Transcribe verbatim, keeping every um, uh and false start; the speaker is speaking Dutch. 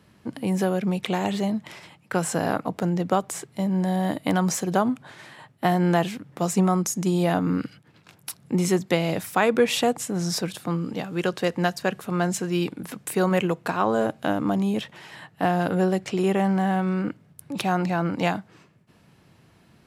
Eens dat we ermee klaar zijn. Ik was uh, op een debat in, uh, in Amsterdam. En daar was iemand die, um, die zit bij FiberChat. Dat is een soort van ja, wereldwijd netwerk van mensen die op veel meer lokale uh, manier uh, willen kleren um, gaan, gaan ja,